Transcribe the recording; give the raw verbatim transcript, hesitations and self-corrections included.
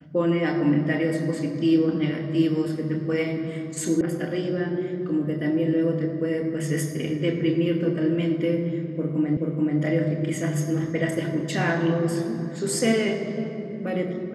pone a comentarios positivos, negativos, que te pueden subir hasta arriba, como que también luego te puede pues, este, deprimir totalmente por, por comentarios que quizás no esperaste escucharlos. Sucede varias